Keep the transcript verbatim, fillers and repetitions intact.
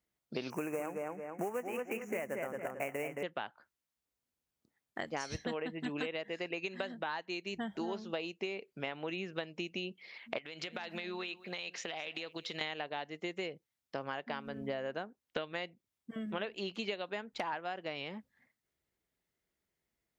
बिल्कुल गया हूँ। वो बस एक फिक्स रहता था एडवेंचर पार्क, जहाँ पे थोड़े से झूले रहते थे, लेकिन बस बात ये थी दोस्त वही थे, मेमोरीज बनती थी। एडवेंचर पार्क में भी वो एक ना एक स्लाइड या कुछ नया लगा देते थे तो हमारा काम बन जाता था। तो मैं मतलब एक ही जगह पे हम चार बार गए हैं,